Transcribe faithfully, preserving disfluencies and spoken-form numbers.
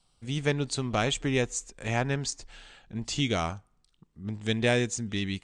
wie wenn du zum Beispiel jetzt hernimmst, einen Tiger, wenn der jetzt ein Baby